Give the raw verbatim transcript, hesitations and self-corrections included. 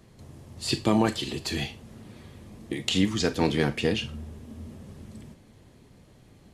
C'est pas moi qui l'ai tué. Qui vous a tendu un piège?